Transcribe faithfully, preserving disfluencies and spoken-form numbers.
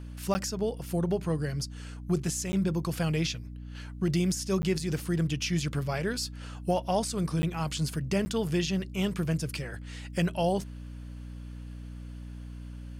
flexible, affordable programs with the same biblical foundation. Redeem still gives you the freedom to choose your providers, while also including options for dental, vision, and preventive care, and all